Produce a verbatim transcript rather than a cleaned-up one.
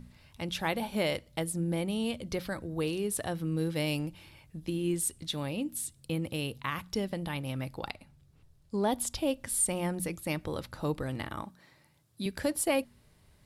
and try to hit as many different ways of moving these joints in an active and dynamic way. Let's take Sam's example of Cobra now. You could say